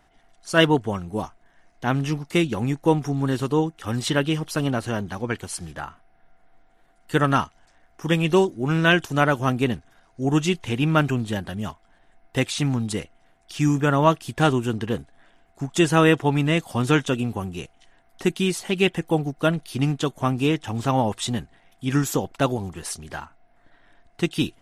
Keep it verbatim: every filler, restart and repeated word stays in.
사이버보안과 남중국해 영유권 부문에서도 견실하게 협상에 나서야 한다고 밝혔습니다. 그러나 불행히도 오늘날 두 나라 관계는 오로지 대립만 존재한다며 백신 문제, 기후변화와 기타 도전들은 국제사회 범위 내 건설적인 관계, 특히 세계 패권국 간 기능적 관계의 정상화 없이는 이룰 수 없다고 강조했습니다. 특히